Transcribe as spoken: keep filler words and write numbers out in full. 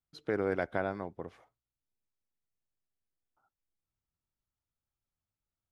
pero de la cara no, porfa.